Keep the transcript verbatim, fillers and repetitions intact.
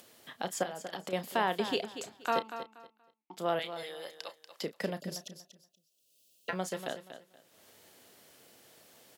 Att, så här, att, att det är en färdighet. Typ, att vara i nuet och typ kunna kunna man sig för